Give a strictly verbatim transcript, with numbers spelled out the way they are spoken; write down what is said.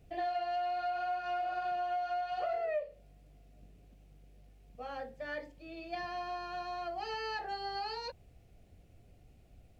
Пацарські